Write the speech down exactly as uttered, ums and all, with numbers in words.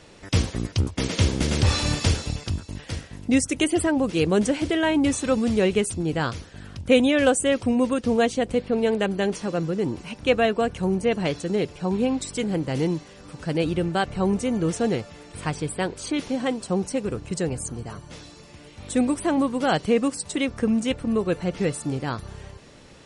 뉴스 듣기 세상 보기, 먼저 헤드라인 뉴스로 문 열겠습니다. 데니얼 러셀 국무부 동아시아 태평양 담당 차관보는 핵개발과 경제 발전을 병행 추진한다는 북한의 이른바 병진 노선을 사실상 실패한 정책으로 규정했습니다. 중국 상무부가 대북 수출입 금지 품목을 발표했습니다.